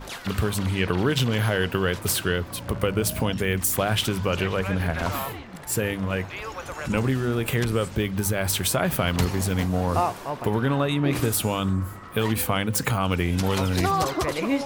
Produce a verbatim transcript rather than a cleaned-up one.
the person he had originally hired to write the script, but by this point they had slashed his budget like in half, saying like, nobody really cares about big disaster sci-fi movies anymore, oh, okay. but we're gonna let you make this one. It'll be fine. It's a comedy more than anything.